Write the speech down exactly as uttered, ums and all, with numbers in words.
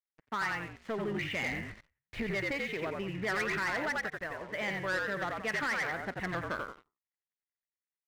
find solutions to this issue of these very high electric bills, and we're, they're about to get higher on September first.